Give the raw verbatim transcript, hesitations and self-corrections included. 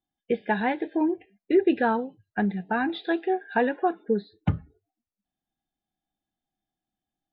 ist der Haltepunkt Übigau an der Bahnstrecke Halle Cottbus.